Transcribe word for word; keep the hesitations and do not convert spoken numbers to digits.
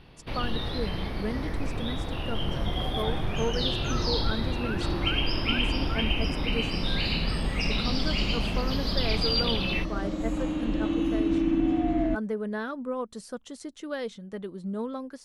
by the king rendered his domestic government, both over his people and his ministers, easy and expeditious. The conduct of foreign affairs alone required effort and application, and they were now brought to such a situation that it was no longer